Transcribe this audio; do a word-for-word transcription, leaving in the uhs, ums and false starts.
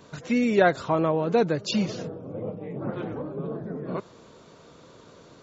وقتی یک خانواده در چیز